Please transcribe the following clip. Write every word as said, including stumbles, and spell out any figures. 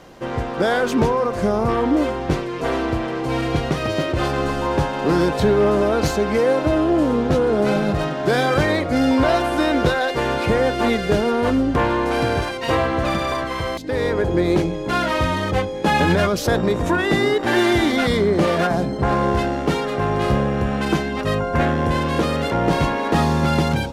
There's more to come. With the two of us together, there ain't nothing that can't be done. Stay with me and never set me free, dear.